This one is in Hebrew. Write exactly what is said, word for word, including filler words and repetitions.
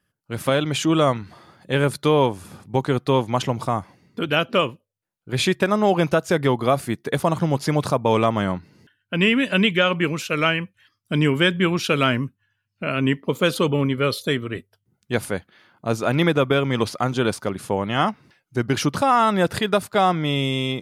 רפאל משולם, ערב טוב, בוקר טוב, מה שלומך? תודה טוב. ראשית, תן לנו אוריינטציה גיאוגרפית, איפה אנחנו מוצאים אותך בעולם היום? אני, אני גר בירושלים, אני עובד בירושלים, אני פרופסור באוניברסיטה העברית. יפה, אז אני מדבר מלוס אנג'לס, קליפורניה, וברשותך אני אתחיל דווקא